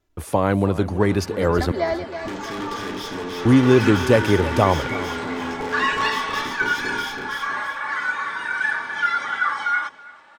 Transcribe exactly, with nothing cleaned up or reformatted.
define one of the greatest eras of relive their decade of dominance.